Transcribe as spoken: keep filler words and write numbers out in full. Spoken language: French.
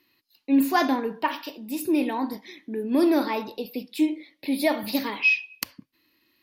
Une fois dans le parc Disneyland, le monorail effectue plusieurs virages.